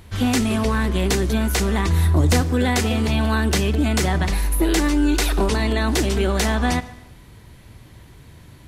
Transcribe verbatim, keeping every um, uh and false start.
Kene wange no jensula oja kula bene wange byendaba simanyi omana webyo olaba